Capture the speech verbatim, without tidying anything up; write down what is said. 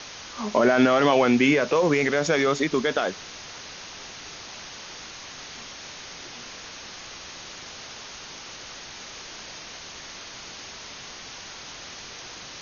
Hola Norma, buen día. Todo bien, gracias a Dios. ¿Y tú qué tal?